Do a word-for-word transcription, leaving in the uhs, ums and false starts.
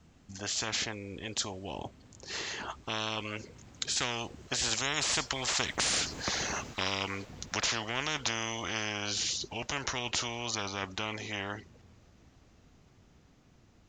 the session into a wall. Um, so this is a very simple fix. Um, what you want to do is open Pro Tools, as I've done here.